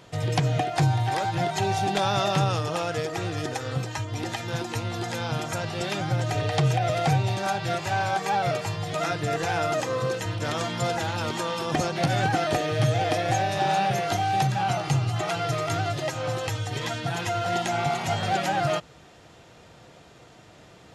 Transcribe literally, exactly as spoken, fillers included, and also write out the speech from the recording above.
Hare Krishna, Hare Krishna, Krishna Krishna, Hare Hare, Hare Rama, Hare Rama, Rama Rama, Hare Hare.